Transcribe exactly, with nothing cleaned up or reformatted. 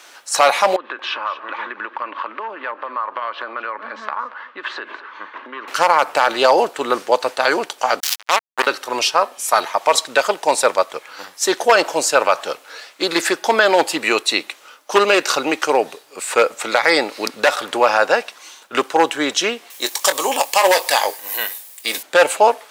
صالحه مده شهر. الحليب لو كان نخلوه يا ربما أربعة وعشرين ثمانية وأربعين ساعه يفسد. مي القرعه تاع الياغورت ولا البواطه تاع الياغورت تقعد اكثر من شهر صالحه باسكو داخل كونسيرفاتور. سي كوا ان كونسيرفاتور اللي في كوم ان انتيبيوتيك، كل ما يدخل ميكروب في, في العين وداخل الدواء هذاك لو برودوي يجي يتقبلوا لا باروا تاعو، il perfore